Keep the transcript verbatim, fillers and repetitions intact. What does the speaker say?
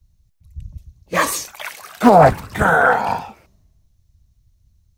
Yes! Good girl!